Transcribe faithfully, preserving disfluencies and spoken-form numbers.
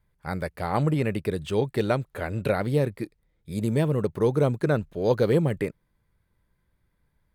அந்த காமெடியன் அடிக்கிற ஜோக் எல்லாம் கண்றாவியா இருக்கு, இனிமே அவனோட புரோகிராமுக்கு நான் போகவே மாட்டேன்.